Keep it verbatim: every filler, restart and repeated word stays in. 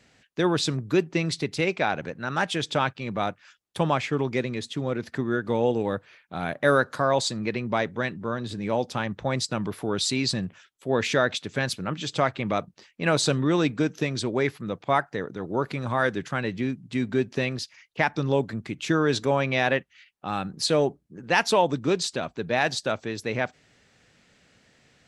there were some good things to take out of it. And I'm not just talking about Tomas Hertl getting his two hundredth career goal, or uh, Erik Karlsson getting by Brent Burns in the all-time points number for a season for a Sharks defenseman. I'm just talking about, you know, some really good things away from the puck. They're, they're working hard. They're trying to do, do good things. Captain Logan Couture is going at it. Um, so that's all the good stuff. The bad stuff is they have